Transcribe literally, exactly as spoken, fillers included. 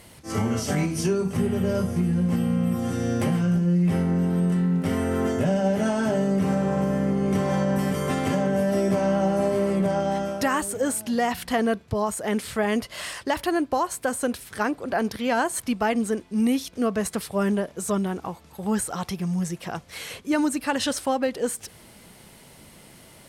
On the streets of Philadelphia, das ist Lieutenant Boss and Friend. Lieutenant Boss, das sind Frank und Andreas. Die beiden sind nicht nur beste Freunde, sondern auch großartige Musiker. Ihr musikalisches Vorbild ist